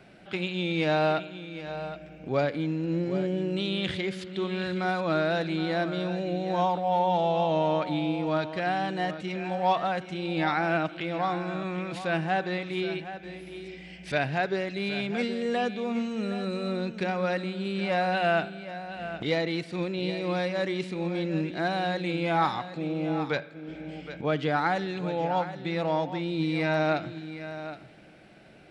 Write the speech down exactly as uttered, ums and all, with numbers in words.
وإني خفت الموالي من ورائي وكانت امرأتي عاقرا فهب لي فهب لي من لدنك وليا يرثني ويرث من آل يعقوب واجعله رب رضيا.